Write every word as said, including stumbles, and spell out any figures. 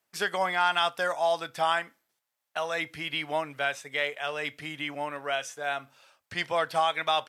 Things are going on out there all the time. L A P D won't investigate. L A P D won't arrest them. People are talking about